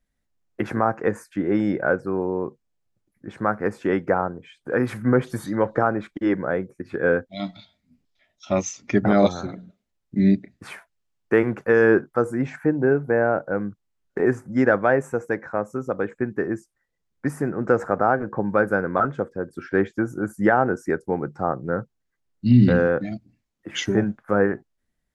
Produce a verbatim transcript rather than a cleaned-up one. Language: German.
Ich mag S G A, also ich mag S G A gar nicht. Ich möchte es ihm auch gar nicht geben eigentlich. Äh, Ja, krass, geht mir auch so. aber Mhm. ich denke, äh, was ich finde, wäre, ähm, der ist, jeder weiß, dass der krass ist, aber ich finde, der ist ein bisschen unter das Radar gekommen, weil seine Mannschaft halt so schlecht ist, ist Giannis jetzt momentan, ne? Mhm. Äh, Ja, Ich true. finde, weil